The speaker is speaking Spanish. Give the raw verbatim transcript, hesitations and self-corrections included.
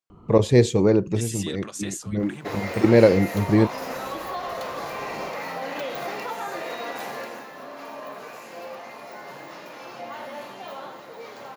Proceso, ver el Sí, sí, proceso sí, el en, proceso. Me en- imagino. en primera, en, en primer.